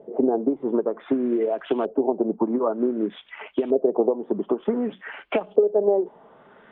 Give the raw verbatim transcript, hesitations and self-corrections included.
συναντήσεις μεταξύ αξιωματούχων του Υπουργείου Αμήνης για μέτρα οικοδόμησης εμπιστοσύνης, και αυτό ήταν